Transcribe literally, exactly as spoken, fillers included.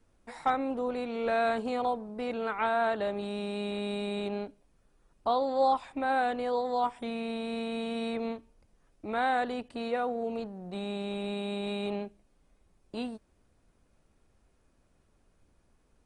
الحمد لله رب العالمين الرحمن الرحيم مالك يوم الدين